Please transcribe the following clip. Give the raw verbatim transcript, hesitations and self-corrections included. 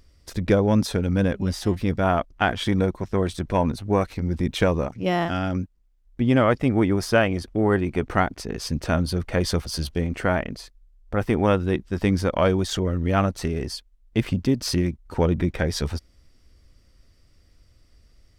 to go on to in a minute was talking about actually local authority departments working with each other. Yeah. Um, but, you know, I think what you're saying is already good practice in terms of case officers being trained. But I think one of the, the things that I always saw in reality is if you did see quite a good case officer,